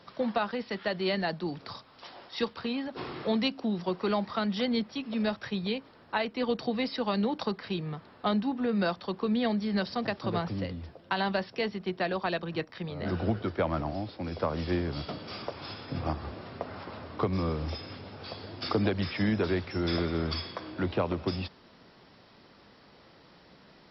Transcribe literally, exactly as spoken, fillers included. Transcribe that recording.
comparer cet A D N à d'autres. Surprise, on découvre que l'empreinte génétique du meurtrier a été retrouvée sur un autre crime, un double meurtre commis en mille neuf cent quatre-vingt-sept. Alain Vasquez était alors à la brigade criminelle. Le groupe de permanence, on est arrivé euh, ben, comme, euh, comme d'habitude avec euh, le quart de police.